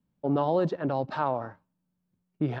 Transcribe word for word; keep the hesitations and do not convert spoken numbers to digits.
all knowledge and all power.